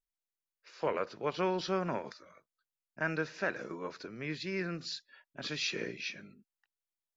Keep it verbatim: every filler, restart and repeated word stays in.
Follett was also an author and a Fellow of the Museums Association.